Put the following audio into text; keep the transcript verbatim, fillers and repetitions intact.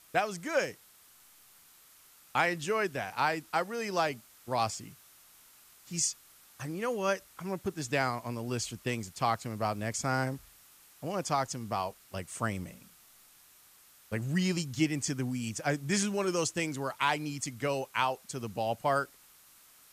That was good. I enjoyed that. I, I really like Rossi. He's, and you know what? I'm going to put this down on the list for things to talk to him about next time. I want to talk to him about, like, framing. Like, really get into the weeds. I, this is one of those things where I need to go out to the ballpark